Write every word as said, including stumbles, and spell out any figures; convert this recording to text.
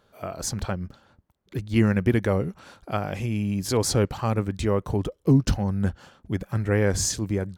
uh, sometime a year and a bit ago. Uh, he's also part of a duo called Oton with Andrea Silvia